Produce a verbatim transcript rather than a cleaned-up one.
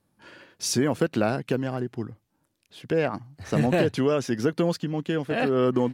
c'est en fait la caméra à l'épaule. Super, ça manquait, tu vois, c'est exactement ce qui manquait en fait euh, dans,